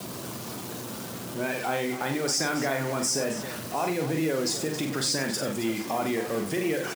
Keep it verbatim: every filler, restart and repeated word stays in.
I, I knew a sound guy who once said, audio video is fifty percent of the audio, or video,